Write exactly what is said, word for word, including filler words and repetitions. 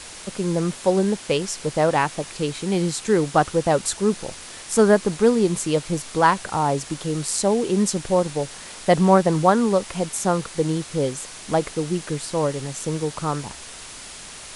looking them full in the face without affectation, it is true, but without scruple, so that the brilliancy of his black eyes became so insupportable that more than one look had sunk beneath his, like the weaker sword in a single combat.